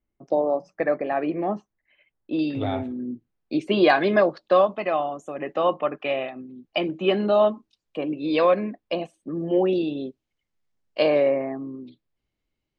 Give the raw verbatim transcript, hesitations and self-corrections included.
todos creo que la vimos. Y, Claro. y sí, a mí me gustó, pero sobre todo porque mm, entiendo que el guión es muy, eh,